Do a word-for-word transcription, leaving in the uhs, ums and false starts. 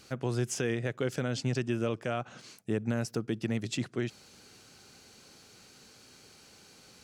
pozici, jako je finanční ředitelka jedné z top pěti největších pojišťoven.